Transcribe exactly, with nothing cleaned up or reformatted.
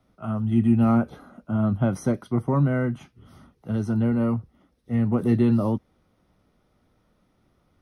Um, you do not um, have sex before marriage. That is a no-no. And what they did in the old